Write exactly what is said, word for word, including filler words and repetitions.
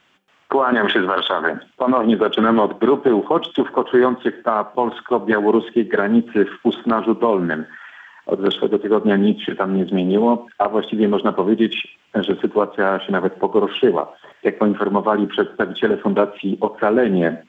Kłaniam się z Warszawy. Ponownie zaczynamy od grupy uchodźców koczujących na polsko-białoruskiej granicy w Usnarzu Dolnym. Od zeszłego tygodnia nic się tam nie zmieniło, a właściwie można powiedzieć, że sytuacja się nawet pogorszyła. Jak poinformowali przedstawiciele Fundacji Ocalenie,